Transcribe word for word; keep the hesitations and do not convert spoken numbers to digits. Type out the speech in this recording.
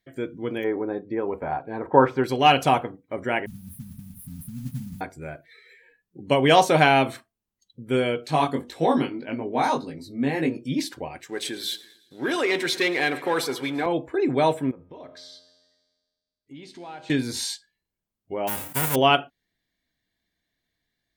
that when they when they deal with that. And of course, there's a lot of talk of, of Dragon. Back to that, but we also have the talk of Tormund and the Wildlings manning Eastwatch, which is really interesting. And of course, as we know pretty well from the books, Eastwatch is well a lot.